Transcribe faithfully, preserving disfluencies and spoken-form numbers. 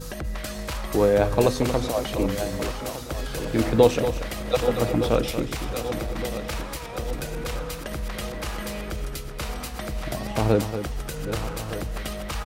وهخلص يوم خمسة وعشرين، يوم حداشر خمسة وعشرين شهر